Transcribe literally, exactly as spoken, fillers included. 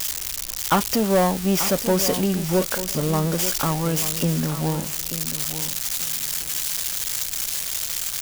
After all, we supposedly work the longest hours in the world.